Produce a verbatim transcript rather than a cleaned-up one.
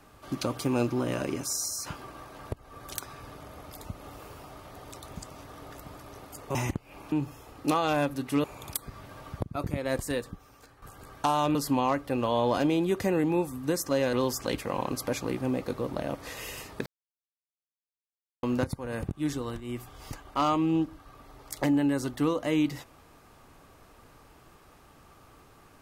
document layer, yes. Okay. Now I have the drill. Okay, that's it. Um, it's marked and all. I mean, you can remove this layer later on, especially if you make a good layout. Um, that's what I usually leave. Um, and then there's a drill aid.